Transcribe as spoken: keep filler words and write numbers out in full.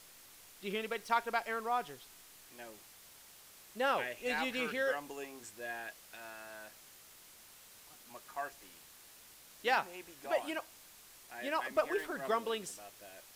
Do you hear anybody talking about Aaron Rodgers? No. No. I have do, do you heard hear grumblings that uh, McCarthy yeah. may be gone. But, you know, I, you know, I'm but we've heard grumblings, grumblings about that.